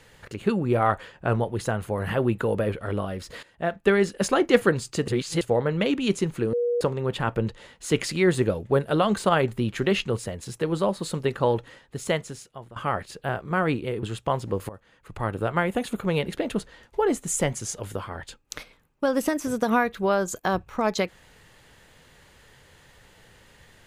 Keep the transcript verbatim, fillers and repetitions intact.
who we are and what we stand for and how we go about our lives. Uh, there is a slight difference to his form, and maybe it's influenced something which happened six years ago, when alongside the traditional census there was also something called the Census of the Heart. Uh, Mary uh, was responsible for, for part of that. Mary, thanks for coming in. Explain to us, what is the Census of the Heart? Well, the Census of the Heart was a project